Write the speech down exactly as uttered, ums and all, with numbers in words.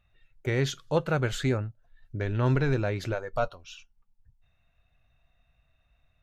que es otra versión del nombre de la isla de Patos.